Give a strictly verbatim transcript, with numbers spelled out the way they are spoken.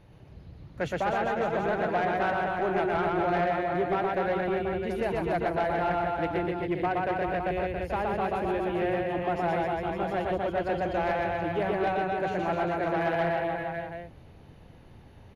कशपारा ने हमला करवाया था वो नाकाम हुआ है, ये बात कर रही थी जिससे हमला करवाया था, लेकिन ये बात करते करते सारी बात सुन लेती है अम्मा साहिब। अम्मा साहिब को पता चल जाता है ये हमला कशमाला ने करवाया है।